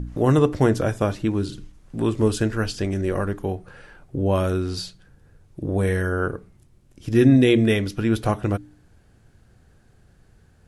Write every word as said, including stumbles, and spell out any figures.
One of the points I thought he was was most interesting in the article was where he didn't name names, but he was talking about